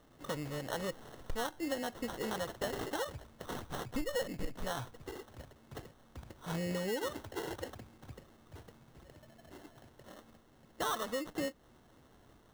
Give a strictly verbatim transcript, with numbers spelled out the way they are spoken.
kommen würden. Also Karten wäre natürlich immer das Beste. Wie sind wir denn jetzt da? Hallo? Ja, aber sonst